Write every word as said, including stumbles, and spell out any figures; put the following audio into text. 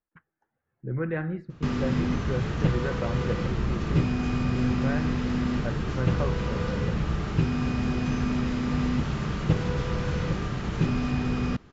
Le modernisme islamique peu à peu s'élevé parmi la société musulmane à Sumatra occidentale.